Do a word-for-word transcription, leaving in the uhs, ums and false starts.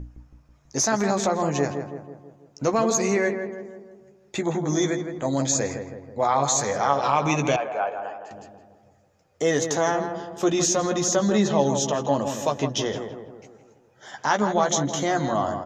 It's time for you to start going to jail. Nobody wants to hear it. People who believe it don't want to say it. Well, I'll say it. I'll, I'll be the bad guy tonight. It is time for these some of these some of these hoes to start going to fucking jail. I've been watching Cameron